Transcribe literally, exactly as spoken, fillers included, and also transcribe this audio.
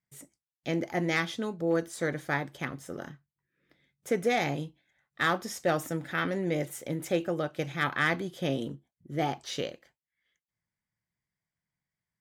and a National Board Certified Counselor. Today, I'll dispel some common myths and take a look at how I became that chick.